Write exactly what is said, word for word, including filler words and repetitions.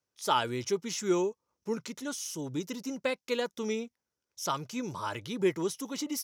च्यावेच्यो पिशव्यो, पूण कितल्यो सोबीत रितीन पॅक केल्यात तुमी. सामकी म्हारगी भेटवस्तू कशी दिसता.